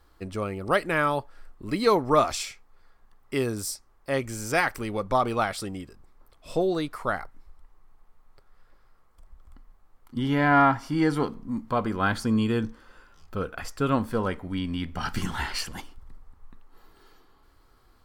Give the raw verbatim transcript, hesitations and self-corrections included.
enjoying. And right now, Lio Rush is exactly what Bobby Lashley needed. Holy crap. Yeah, he is what Bobby Lashley needed, but I still don't feel like we need Bobby Lashley.